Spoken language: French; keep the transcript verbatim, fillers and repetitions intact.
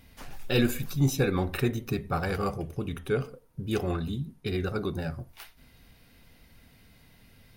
Elle fut initialement créditée par erreur au producteur Byron Lee et les Dragonaires.